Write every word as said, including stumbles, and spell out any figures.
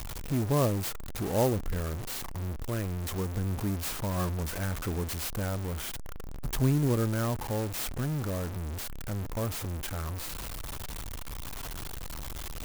He was, to all appearance, on the plains where Ben Gleed's farm was afterwards established, between what are now called Spring Gardens and Parsonage House.